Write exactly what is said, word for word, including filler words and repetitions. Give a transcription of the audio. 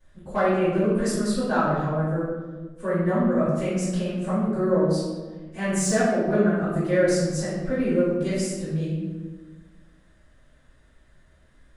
Quite a little Christmas without it, however, for a number of things came from the girls, and several women of the garrison sent pretty little gifts to me.